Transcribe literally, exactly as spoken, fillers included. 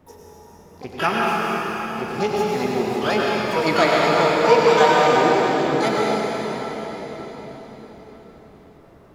It comes, it hits, and it moves, right? So if I take the right to move,